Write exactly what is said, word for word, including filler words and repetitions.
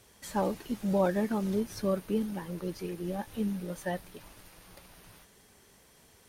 To the south it bordered on the Sorbian language area in Lusatia.